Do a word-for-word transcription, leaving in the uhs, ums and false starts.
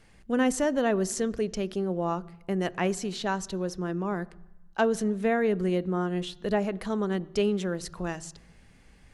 When I said that I was simply taking a walk and that icy Shasta was my mark, I was invariably admonished that I had come on a dangerous quest.